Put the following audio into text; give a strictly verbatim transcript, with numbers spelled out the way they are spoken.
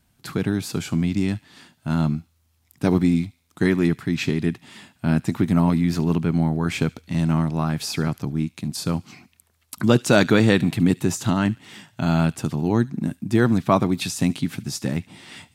Twitter, social media. Um, that would be greatly appreciated. Uh, I think we can all use a little bit more worship in our lives throughout the week. And so let's uh, go ahead and commit this time uh, to the Lord. Dear Heavenly Father, we just thank you for this day.